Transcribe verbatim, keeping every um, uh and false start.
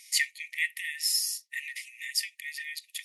atención con clientes en el gimnasio, pues se escucha